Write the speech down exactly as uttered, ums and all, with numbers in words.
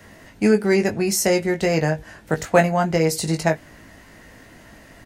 You agree that we save your data for twenty-one days to detect